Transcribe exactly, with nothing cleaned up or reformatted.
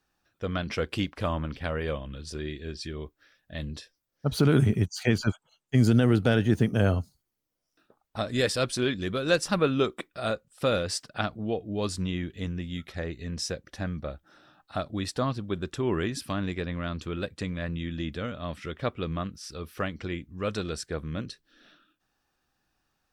the mantra "keep calm and carry on" as the as your end. Absolutely, it's a case of things are never as bad as you think they are. Uh, yes, absolutely. But let's have a look uh, first at what was new in the U K in September. Uh, we started with the Tories finally getting around to electing their new leader after a couple of months of frankly rudderless government.